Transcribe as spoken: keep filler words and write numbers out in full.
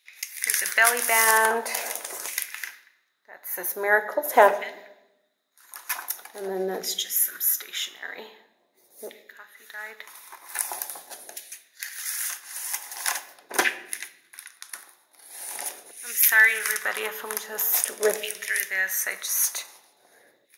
There's a belly band that says miracles happen. And then that's just some stationery. Oh, coffee died. I'm sorry everybody if I'm just ripping through this. I just